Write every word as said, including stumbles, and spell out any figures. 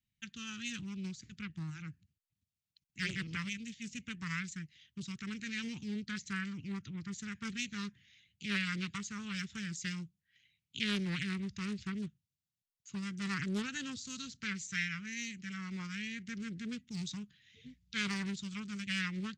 todavía uno no se prepara. Está bien difícil prepararse. Nosotros también teníamos un tercer, una, una tercera perrita y el año pasado ella falleció y no, ella no estaba enferma. Fue de la, no era de nosotros per se, era de, de la mamá de, de, de, de mi esposo, pero nosotros desde que llegamos